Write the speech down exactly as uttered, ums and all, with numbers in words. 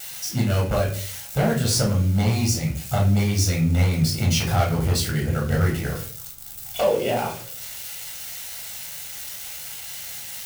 you know, but there are just some amazing, amazing names in Chicago history that are buried here. Oh, yeah.